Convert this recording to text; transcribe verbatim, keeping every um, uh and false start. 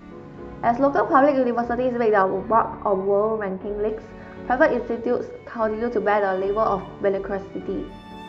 As local public universities make their mark on world ranking lists, private institutes continue to bear the label of mediocrity.